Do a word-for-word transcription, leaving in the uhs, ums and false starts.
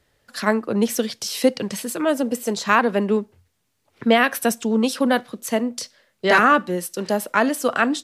krank und nicht so richtig fit. Und das ist immer so ein bisschen schade, wenn du merkst, dass du nicht hundert Prozent ja. da bist und dass alles so anstrengend